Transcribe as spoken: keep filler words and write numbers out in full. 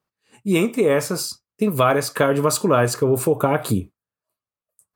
E entre essas, tem várias cardiovasculares que eu vou focar aqui.